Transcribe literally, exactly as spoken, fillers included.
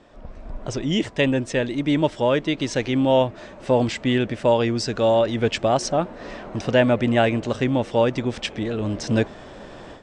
Also ich tendenziell, ich bin immer freudig, ich sage immer vor dem Spiel, bevor ich rausgehe, ich will Spass haben. Und von dem her bin ich eigentlich immer freudig auf das Spiel und nicht